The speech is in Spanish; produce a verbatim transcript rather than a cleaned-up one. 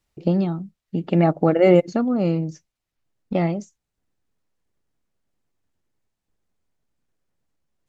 pequeña y que me acuerde de eso, pues ya es.